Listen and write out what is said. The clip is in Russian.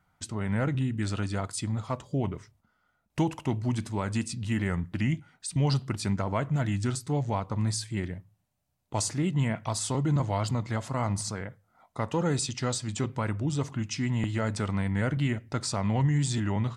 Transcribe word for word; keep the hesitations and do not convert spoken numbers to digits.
энергии без радиоактивных отходов. Тот, кто будет владеть гелием три, сможет претендовать на лидерство в атомной сфере. Последнее особенно важно для Франции, которая сейчас ведет борьбу за включение ядерной энергии в таксономию зеленых